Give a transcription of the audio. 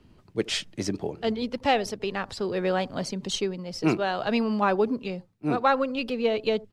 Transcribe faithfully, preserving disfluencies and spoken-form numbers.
which is important. And the parents have been absolutely relentless in pursuing this as mm. well. I mean, why wouldn't you? Mm. Why wouldn't you give your, your